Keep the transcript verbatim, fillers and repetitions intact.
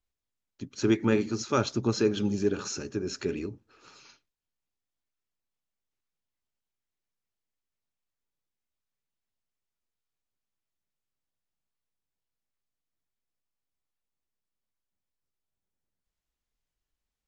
Tipo, de saber como é que aquilo se faz. Tu consegues-me dizer a receita desse caril?